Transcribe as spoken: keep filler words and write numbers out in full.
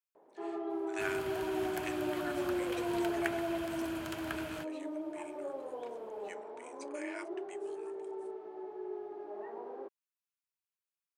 that in order for me to communicate with a human being or a group of human beings, I have to be vulnerable.